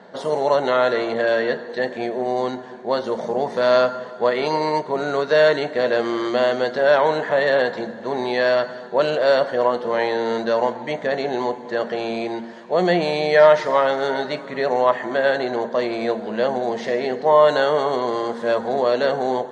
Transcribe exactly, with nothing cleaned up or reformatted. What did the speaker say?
سررا عليها يتكئون وزخرفا وإن كل ذلك لما متاع الحياة الدنيا والآخرة عند ربك للمتقين ومن يعش عن ذكر الرحمن نقيض له شيطانا فهو له